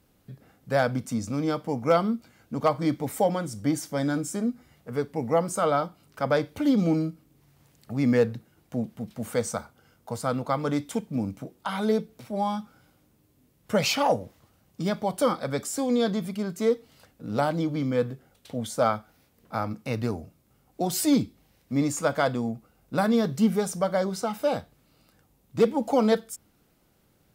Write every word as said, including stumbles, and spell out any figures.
diabetes. Nous avons un programme, nous avons performance-based financing. Avec programme ça là, nous avons plus de monde oui m'aide pour pour pour faire ça. Comme ça nous avons demandé tout le monde pour aller point pressure. Il est important avec si on a des difficultés, là ni oui m'aide pour ça um, aider. Aussi, ministre Lakadou, là ni a divers bagages où ça fait. Depuis qu'on connaître